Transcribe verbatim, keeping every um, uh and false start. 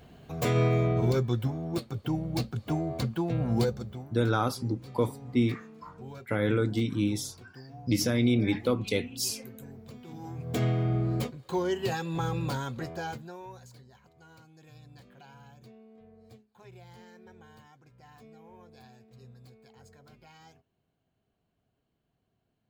The last book of the trilogy is Designing with Objects.